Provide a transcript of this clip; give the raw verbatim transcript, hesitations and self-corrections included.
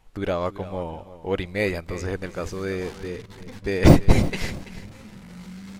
duraba como hora y media, entonces en el caso de, de, de,